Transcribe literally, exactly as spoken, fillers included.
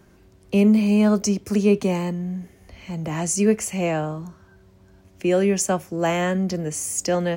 Inhale deeply again, and as you exhale, feel yourself land in the stillness